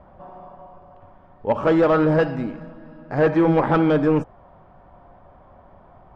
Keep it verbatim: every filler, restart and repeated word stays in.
وخير الهدي هدي محمد